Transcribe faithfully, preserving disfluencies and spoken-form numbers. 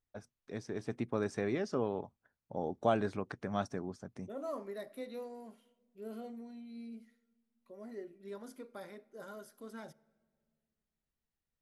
es- ese, ese tipo de series o, o cuál es lo que te más te gusta a ti? No, no, mira que yo, yo soy muy, ¿cómo se dice? Digamos que para esas cosas